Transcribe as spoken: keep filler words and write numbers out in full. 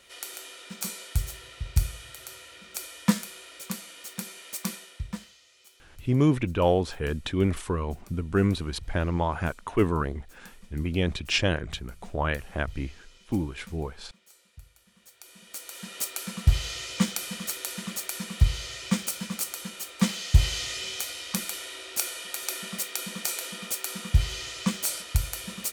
He moved a doll's head to and fro, the brims of his Panama hat quivering, and began to chant in a quiet, happy, foolish voice.